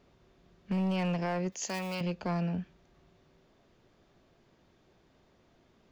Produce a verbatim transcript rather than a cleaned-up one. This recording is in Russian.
мне нравится американо